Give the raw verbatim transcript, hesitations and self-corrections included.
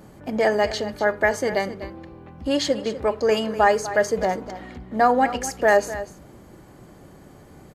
In the election for president, he should be proclaimed vice president. No one expressed